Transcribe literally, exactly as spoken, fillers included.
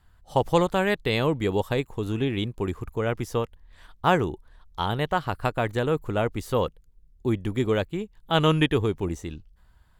সফলতাৰে তেওঁৰ ব্যৱসায়িক সঁজুলিৰ ঋণ পৰিশোধ কৰাৰ পিছত আৰু আন এটা শাখা কাৰ্যালয় খোলাৰ পিছত উদ্যোগীগৰাকী আনন্দিত হৈ পৰিছিল।